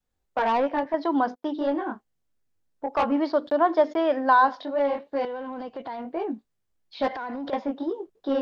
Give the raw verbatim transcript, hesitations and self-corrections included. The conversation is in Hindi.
पढ़ाई लिखाई के साथ जो मस्ती की है ना, वो कभी भी सोचो ना, जैसे लास्ट में फेयरवेल होने के टाइम पे शैतानी कैसे की कि